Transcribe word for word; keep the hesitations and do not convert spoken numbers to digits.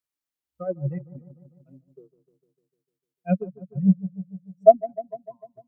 Try the next one. As a